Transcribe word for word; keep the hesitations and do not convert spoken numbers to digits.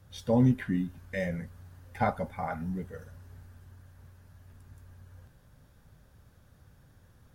Stony Creek and Cacapon River.